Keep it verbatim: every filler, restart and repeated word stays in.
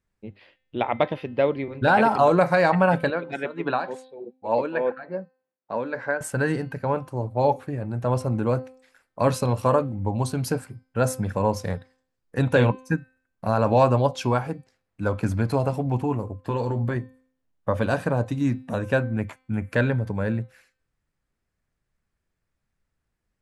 لعبكه في الدوري وانت لا لا عارف ان اقول لك حاجه يا عم، انا هكلمك السنه المدرب دي بيجي بالعكس. يبص وهقول لك وصفقات. حاجه هقول لك حاجه السنه دي انت كمان تتفوق فيها، ان انت مثلا دلوقتي ارسنال خرج بموسم صفري رسمي خلاص يعني. انت حلو. يونايتد على بعد ماتش واحد لو كسبته هتاخد بطوله وبطوله اوروبيه. ففي الاخر هتيجي بعد كده نك- نتكلم هتقوم قايل لي